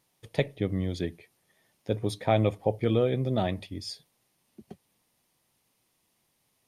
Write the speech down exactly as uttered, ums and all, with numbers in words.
techno music that was kind of popular in the nineties.